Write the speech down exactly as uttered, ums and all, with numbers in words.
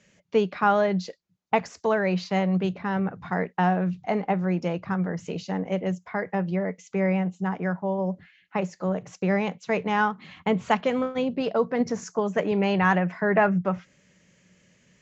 the college exploration become a part of an everyday conversation. It is part of your experience, not your whole high school experience right now. And secondly, be open to schools that you may not have heard of before.